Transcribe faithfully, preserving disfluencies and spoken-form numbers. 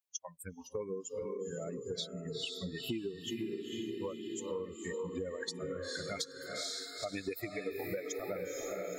los conocemos todos, pero hay tres fallecidos, bueno, todo lo que conlleva esta catástrofe. También decir que los bomberos también